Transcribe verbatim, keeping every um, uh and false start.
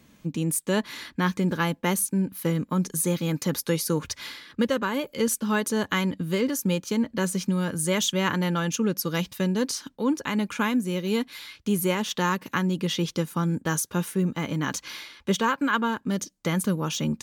Dienste nach den drei besten Film- und Serientipps durchsucht. Mit dabei ist heute ein wildes Mädchen, das sich nur sehr schwer an der neuen Schule zurechtfindet, und eine Crime-Serie, die sehr stark an die Geschichte von Das Parfüm erinnert. Wir starten aber mit Denzel Washington.